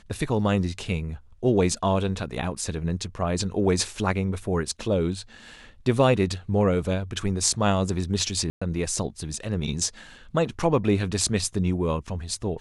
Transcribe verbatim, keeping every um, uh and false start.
the fickle-minded king, always ardent at the outset of an enterprise and always flagging before its close, divided, moreover, between the smiles of his mistresses and the assaults of his enemies, might probably have dismissed the New World from his thoughts.